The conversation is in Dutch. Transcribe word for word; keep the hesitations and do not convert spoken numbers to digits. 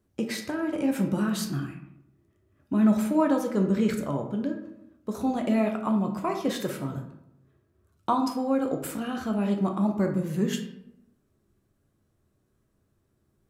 Ik staarde er verbaasd naar. Maar nog voordat ik een bericht opende, begonnen er allemaal kwartjes te vallen. Antwoorden op vragen waar ik me amper bewust